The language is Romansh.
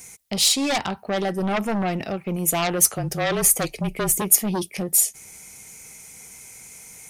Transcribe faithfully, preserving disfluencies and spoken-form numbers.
Aschia ha quella danovamein organisau las controllas tecnicas dils vehichels.